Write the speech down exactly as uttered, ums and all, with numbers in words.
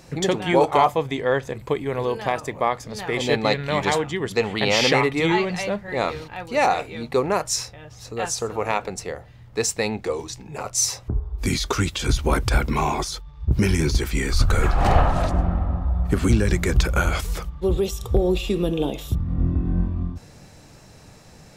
It took you off of the Earth and put you in a little no, plastic box in a no. spaceship. And then, like, you know, how would you respond? Then reanimated you? you and I, stuff? Yeah, you. yeah, you. you go nuts. Yes, so that's absolutely. sort of what happens here. This thing goes nuts. These creatures wiped out Mars millions of years ago. If we let it get to Earth, we'll risk all human life.